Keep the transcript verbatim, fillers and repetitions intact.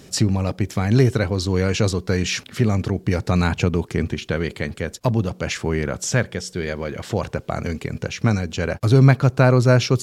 Cium Alapítvány létrehozója, és azóta is filantrópia tanácsadóként is tevékenykedsz. A Budapest folyóirat szerkesztője vagy, a Fortepán önkéntes menedzsere. Az önmeghatározásod